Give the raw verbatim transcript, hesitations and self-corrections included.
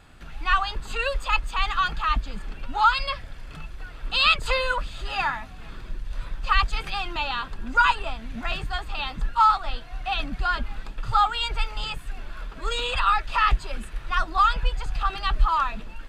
Now in two, tech ten on catches. One and two here. Catches in, Maya. Right in. Raise those hands. All eight. In. Good. Chloe and Denise lead our catches. Now Long Beach is coming up hard.